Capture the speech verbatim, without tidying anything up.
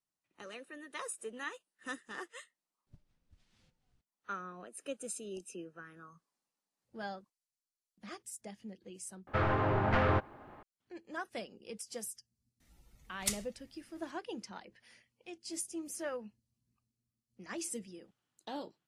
I learned from the best, didn't I? Oh, it's good to see you too, Vinyl. Well, that's definitely something. N- nothing. It's just... I never took you for the hugging type. It just seems so... nice of you. Oh,